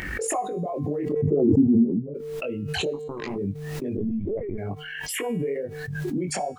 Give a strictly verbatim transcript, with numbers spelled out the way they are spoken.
Let's talking about great performances and what a place for in in the league right now. From there, we talk